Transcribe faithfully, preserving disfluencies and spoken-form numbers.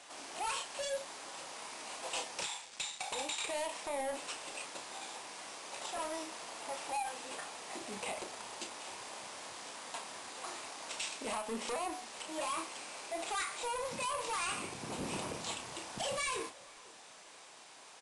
Be careful. Sorry. Okay. You having fun? Yeah. The platform's still wet. It's out.